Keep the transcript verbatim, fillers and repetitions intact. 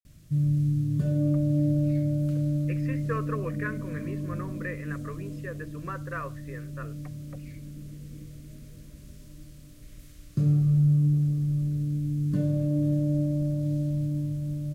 Existe otro volcán con el mismo nombre en la provincia de Sumatra Occidental.